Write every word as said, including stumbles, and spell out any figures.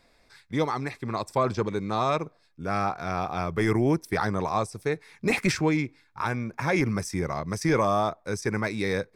اليوم عم نحكي من أطفال جبل النار لبيروت في عين العاصفة، نحكي شوي عن هاي المسيرة، مسيرة سينمائية